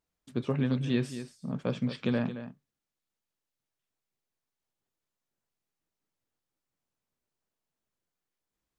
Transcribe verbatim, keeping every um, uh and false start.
بتروح لنوت جي اس، ما فيهاش مشكلة يعني.